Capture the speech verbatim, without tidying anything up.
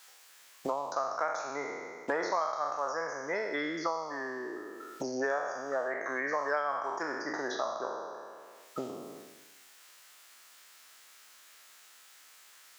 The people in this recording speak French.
Donc, ça cache né. Mais ils sont à la trente-troisième journée et ils ont déjà fini avec eux. Ils ont déjà remporté le titre de champion.